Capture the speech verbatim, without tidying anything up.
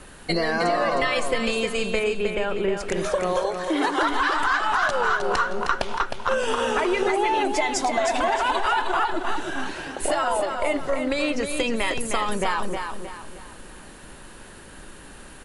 No. Do it nice and easy, baby. Don't lose control. Are you listening, gentlemen? So, and for me to sing that song that